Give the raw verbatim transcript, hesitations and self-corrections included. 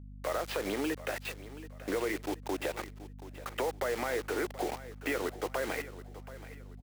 Пора самим летать, говорит утят. Кто поймает рыбку, первый, кто поймает.